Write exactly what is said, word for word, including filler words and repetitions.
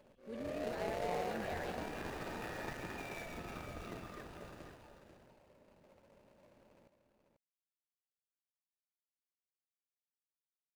Wouldn't you rather all be married?